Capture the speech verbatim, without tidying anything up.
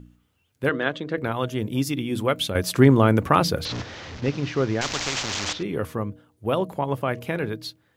Their matching technology and easy-to-use websites streamline the process, making sure the applications you see are from well-qualified candidates